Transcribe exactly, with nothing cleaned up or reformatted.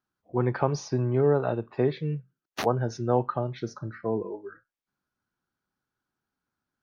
When it comes to neural adaptation, one has no conscious control over it.